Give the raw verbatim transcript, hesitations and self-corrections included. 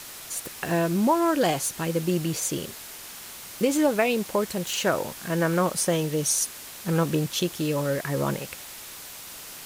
uh, more or less by the B B C. This is a very important show, and I'm not saying this, I'm not being cheeky or ironic.